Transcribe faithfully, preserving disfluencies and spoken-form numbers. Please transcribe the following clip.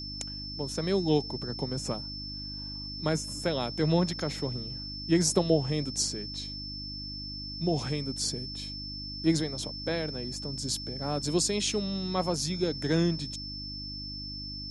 Bom, você é meio louco para começar. Mas, sei lá, tem um monte de cachorrinho. E eles estão morrendo de sede. Morrendo de sede. E eles vêm na sua perna e estão desesperados. E você enche uma vasilha grande de